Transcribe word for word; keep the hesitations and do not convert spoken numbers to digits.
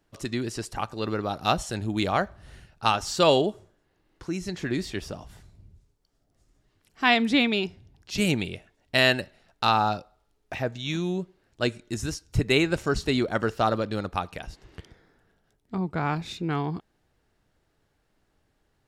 to do is just talk a little bit about us and who we are. Uh, so please introduce yourself. Hi, I'm Jamie. Jamie. And uh, have you, like, is this today the first day you ever thought about doing a podcast? Oh, gosh, no.